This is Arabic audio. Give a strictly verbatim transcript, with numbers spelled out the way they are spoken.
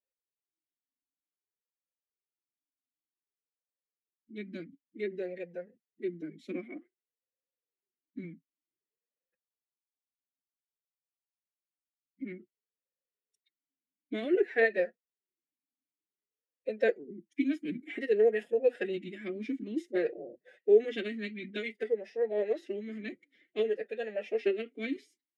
جدًا، جدًا، جدًا، جدًا بصراحة. إمم. إمم. ما هاقول لك حاجة أنت في ناس من حتّة إن هُم بيخرجوا الخليج يحوّشوا فلوس ف وهُم شغالين هناك بيبدؤوا يفتحوا مشروع جوّه مصر وهُم هناك، أول ما يتأكدوا إن المشروع شغّال كويس